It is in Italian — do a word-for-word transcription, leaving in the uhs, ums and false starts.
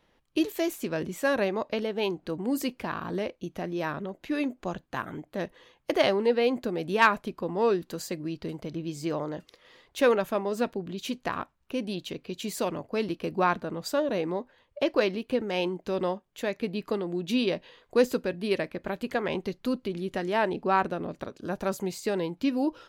Il Festival di Sanremo è l'evento musicale italiano più importante ed è un evento mediatico molto seguito in televisione. C'è una famosa pubblicità che dice che ci sono quelli che guardano Sanremo e quelli che mentono, cioè che dicono bugie. Questo per dire che praticamente tutti gli italiani guardano tra- la trasmissione in tivù